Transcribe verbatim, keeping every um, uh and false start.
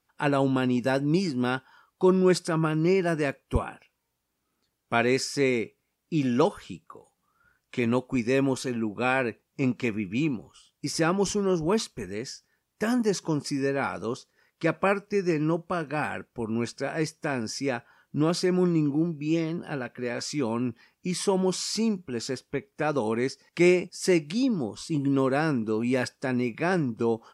a la humanidad misma con nuestra manera de actuar. Parece ilógico que no cuidemos el lugar en que vivimos y seamos unos huéspedes tan desconsiderados que, aparte de no pagar por nuestra estancia, no hacemos ningún bien a la creación y somos simples espectadores que seguimos ignorando y hasta negando